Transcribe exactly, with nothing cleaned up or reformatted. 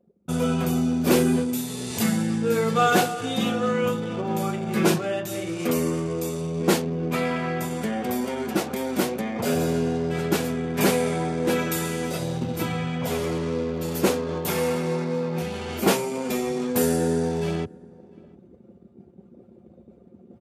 There must be room for you and me.